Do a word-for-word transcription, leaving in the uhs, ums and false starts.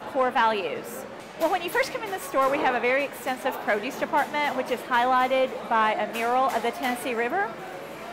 core values. Well, when you first come in the store, we have a very extensive produce department, which is highlighted by a mural of the Tennessee River.